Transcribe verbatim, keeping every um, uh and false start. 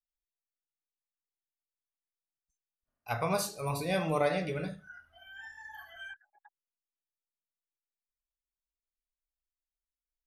Apa mas? Maksudnya murahnya gimana?